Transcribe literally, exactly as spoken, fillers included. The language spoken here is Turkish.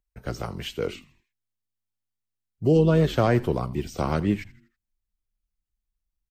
kazanmıştır. Bu olaya şahit olan bir sahabi